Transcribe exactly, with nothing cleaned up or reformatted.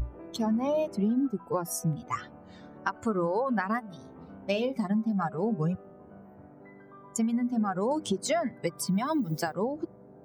견해의 드림 듣고 왔습니다. 앞으로 나란히 매일 다른 테마로 모임. 재밌는 테마로 기준 외치면 문자로